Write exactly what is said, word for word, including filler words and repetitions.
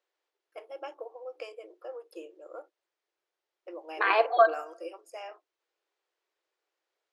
Em thấy bác cũng không có kê thêm một cái buổi chiều nữa. Thì một ngày Mà em một ơi lần thì không sao.